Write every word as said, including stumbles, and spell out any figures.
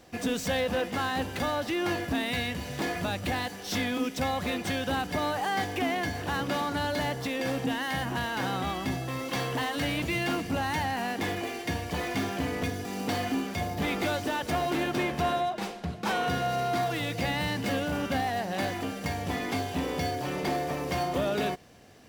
To say that might cause you pain. If I catch you talking to that boy again, I'm gonna let you down and leave you flat. Because I told you before, oh, you can't do that. Well, if